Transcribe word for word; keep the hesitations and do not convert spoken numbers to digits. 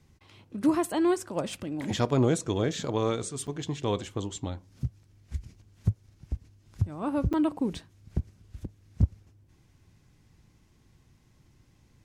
Du hast ein neues Geräusch, Springo. Ich habe ein neues Geräusch, aber es ist wirklich nicht laut. Ich versuch's mal. Ja, hört man doch gut.